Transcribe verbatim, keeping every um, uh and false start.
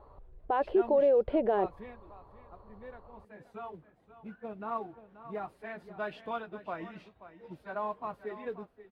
পাখি করে ওঠে গান। De canal de acesso da história do país, que será uma parceria do